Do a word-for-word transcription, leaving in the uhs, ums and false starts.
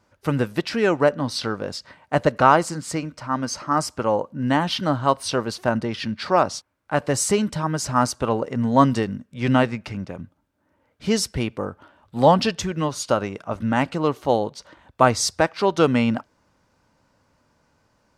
From the Vitreoretinal Service at the Guy's and Saint Thomas Hospital National Health Service Foundation Trust at the Saint Thomas Hospital in London, United Kingdom. His paper, Longitudinal Study of Macular Folds by Spectral Domain